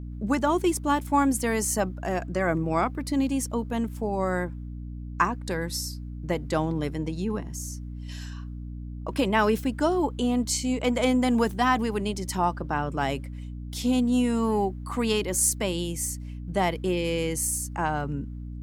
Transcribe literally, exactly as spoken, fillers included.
with all these platforms, there is a, uh, there are more opportunities open for actors that don't live in the U S. Okay, now if we go into, and, and then with that, we would need to talk about, like, can you create a space that is um,